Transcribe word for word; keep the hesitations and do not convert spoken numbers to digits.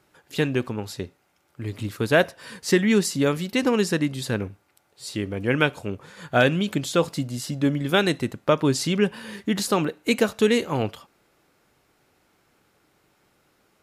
viennent de commencer. Le glyphosate s'est lui aussi invité dans les allées du salon. Si Emmanuel Macron a admis qu'une sortie d'ici deux mille vingt n'était pas possible, il semble écartelé entre